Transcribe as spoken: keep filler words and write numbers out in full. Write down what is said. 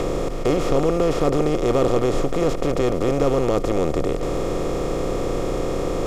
এই সমন্বয় সাধনই এবার হবে সুকিয়া স্ট্রিটের বৃন্দাবন মাতৃমন্দিরে।